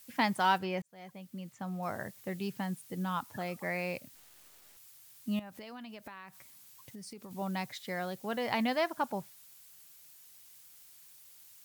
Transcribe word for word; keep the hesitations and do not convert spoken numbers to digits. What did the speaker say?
Defense, obviously, I think needs some work. Their defense did not play great. You know, if they want to get back to the Super Bowl next year, like what? Is, I know they have a couple